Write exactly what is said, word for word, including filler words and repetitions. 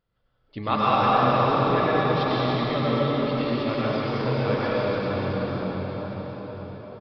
Die Macht einer